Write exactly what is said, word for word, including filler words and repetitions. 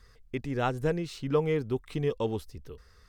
এটি রাজধানী শিলংয়ের দক্ষিণে অবস্থিত।